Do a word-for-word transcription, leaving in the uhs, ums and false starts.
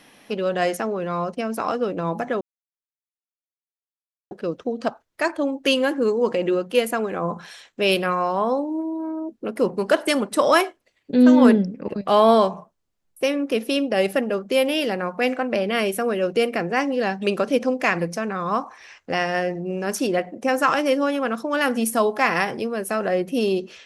cái đứa đấy xong rồi nó theo dõi rồi nó bắt đầu kiểu thu thập các thông tin các thứ của cái đứa kia, xong rồi nó về nó nó kiểu nó cất riêng một chỗ ấy. Ừ. Xong rồi Ui. ờ xem cái phim đấy phần đầu tiên ấy là nó quen con bé này, xong rồi đầu tiên cảm giác như là mình có thể thông cảm được cho nó, là nó chỉ là theo dõi thế thôi nhưng mà nó không có làm gì xấu cả, nhưng mà sau đấy thì